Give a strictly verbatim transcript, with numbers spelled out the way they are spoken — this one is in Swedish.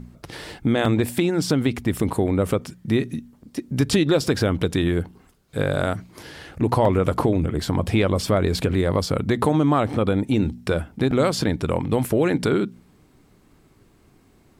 Men det finns en viktig funktion därför att det, det tydligaste exemplet är ju eh, lokalredaktioner, liksom, att hela Sverige ska leva så här. Det kommer marknaden inte, det löser inte dem. De får inte ut